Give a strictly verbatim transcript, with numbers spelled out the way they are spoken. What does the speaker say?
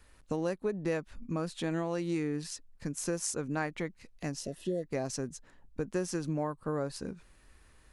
The liquid dip most generally used consists of nitric and sulfuric acids, but this is more corrosive.